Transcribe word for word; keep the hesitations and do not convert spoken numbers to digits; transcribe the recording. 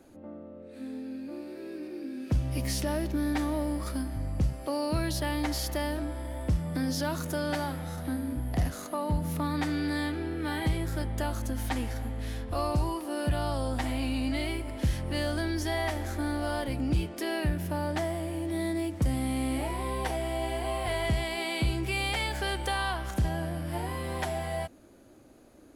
Ik sluit mijn ogen, hoor zijn stem, een zachte lach, een echo van hem. Mijn gedachten vliegen overal heen. Ik wil hem zeggen wat ik niet durf alleen. En ik denk in gedachten.